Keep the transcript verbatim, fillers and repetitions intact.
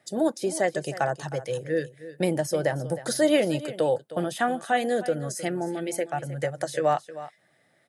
も小さい時から食べている麺だそうで、あのボックスリールに行くとこの上海ヌードルの専門の店があるので、私は